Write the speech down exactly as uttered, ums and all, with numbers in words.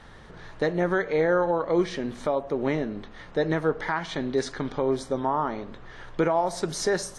that never air or ocean felt the wind, that never passion discomposed the mind, but all subsists